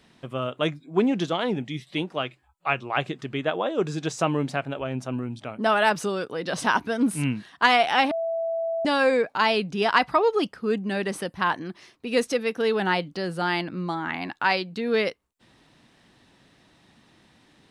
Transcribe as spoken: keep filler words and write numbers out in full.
ever, like when you're designing them, do you think like, I'd like it to be that way, or does it just some rooms happen that way and some rooms don't? No, it absolutely just happens. Mm. I, I have no idea. I probably could notice a pattern because typically when I design mine, I do it